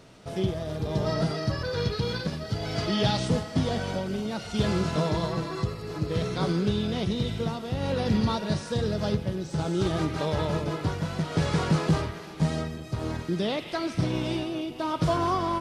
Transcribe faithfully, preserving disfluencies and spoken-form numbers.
Cielo, y a sus pies ponía cientos de jazmines y claveles, madre selva y pensamiento. Descansita por